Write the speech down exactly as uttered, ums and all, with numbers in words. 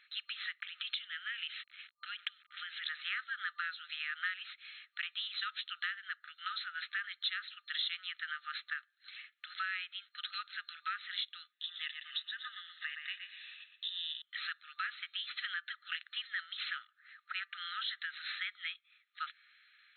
и писа критичен анализ, който възразява на базовия анализ, преди изобщо дадена прогноза да стане част от решенията на властта. Това е един подход за борба срещу инертността на умовете и за борба с единствената колективна мисъл, която може да заседне в